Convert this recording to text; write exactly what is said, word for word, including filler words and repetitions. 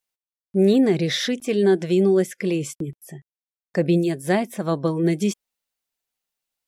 Нина решительно двинулась к лестнице. Кабинет Зайцева был на десятом.